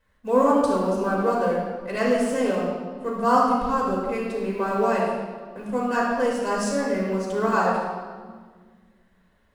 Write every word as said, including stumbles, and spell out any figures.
Moronto was my brother, and Eliseo from Valdipado came to me my wife, and from that place thy surname was derived.